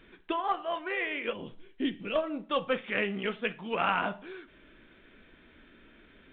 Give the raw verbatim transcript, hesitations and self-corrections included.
todo mío, y pronto, pequeño secuaz,